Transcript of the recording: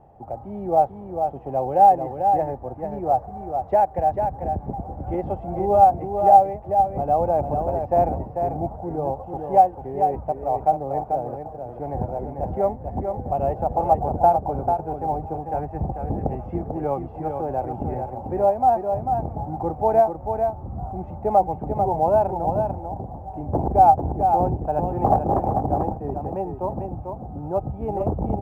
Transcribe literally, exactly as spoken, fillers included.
educativas, sociolaborales, actividades deportivas, chakras, chakras, que eso sin duda es clave a la hora de fortalecer el músculo social que debe estar trabajando dentro de las instituciones de rehabilitación, para de esa forma cortar con lo que nosotros hemos dicho muchas veces, el círculo vicioso de la reincidencia. Pero además, incorpora un sistema constructivo moderno, moderno que implica que son instalaciones básicamente de cemento y no tiene